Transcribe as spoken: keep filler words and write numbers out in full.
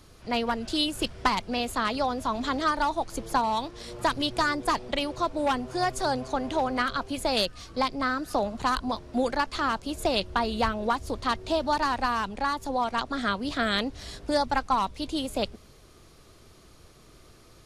ในวันที่สิบแปดเมษายนสองพันห้าร้อยหกสิบสองจะมีการจัดริ้วขบวนเพื่อเชิญคนโทน้ำอภิเษกและน้ำสงพระมุรธาภิเษกไปยังวัดสุทัศน์เทพวรารามราชวรมหาวิหารเพื่อประกอบพิธีเสก